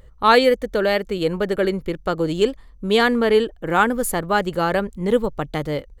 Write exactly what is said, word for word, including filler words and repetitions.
ஆயிரத்து தொள்ளாயிரத்து எண்பதுகளின் பிற்பகுதியில் மியான்மரில் இராணுவ சர்வாதிகாரம் நிறுவப்பட்டது.